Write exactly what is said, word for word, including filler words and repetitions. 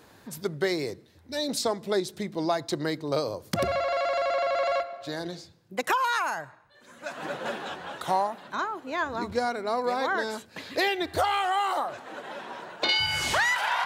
It's the bed. Name some place people like to make love. Janice? The car. Car? Oh, yeah. Well, you got it. All right now. In the car!